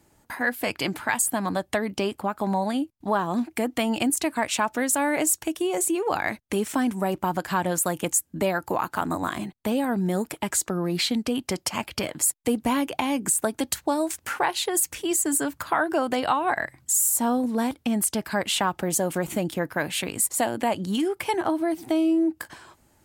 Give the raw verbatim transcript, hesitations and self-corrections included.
Perfect. Impress them on the third date guacamole? Well, good thing Instacart shoppers are as picky as you are. They find ripe avocados like it's their guac on the line. They are milk expiration date detectives. They bag eggs like the twelve precious pieces of cargo they are. So let Instacart shoppers overthink your groceries so that you can overthink